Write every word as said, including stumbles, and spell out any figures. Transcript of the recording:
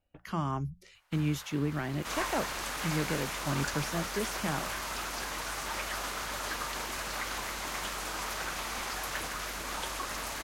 com and use Julie Ryan at checkout, and you'll get a twenty percent discount.